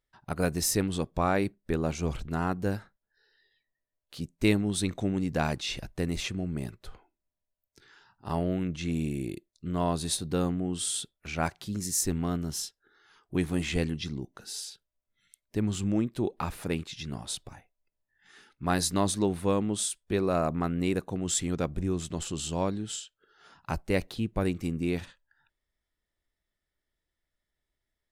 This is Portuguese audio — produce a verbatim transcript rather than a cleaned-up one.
Agradecemos, ó Pai, pela jornada que temos em comunidade até neste momento, aonde nós estudamos já há quinze semanas o Evangelho de Lucas. Temos muito à frente de nós, Pai, mas nós louvamos pela maneira como o Senhor abriu os nossos olhos até aqui para entender